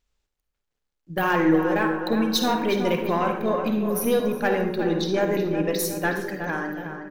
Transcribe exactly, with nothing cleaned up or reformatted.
Da allora cominciò a prendere corpo il Museo di Paleontologia dell'Università di Catania.